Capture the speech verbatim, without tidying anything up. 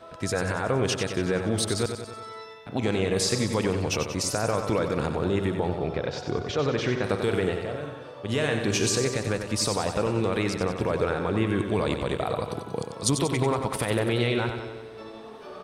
tizenhárom és kétezer-húsz között ugyanilyen összegű vagyon mosott tisztára a tulajdonában lévő bankon keresztül. És azzal is vétett a törvények ellen, hogy jelentős összegeket vett ki szabálytalanul a részben a tulajdonában lévő olajipari vállalatokból. Az utóbbi hónapok fejleményei lát